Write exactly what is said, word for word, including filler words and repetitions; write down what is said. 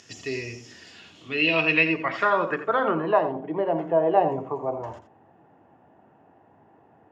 Este, mediados del año pasado, temprano en el año, primera mitad del año fue cuando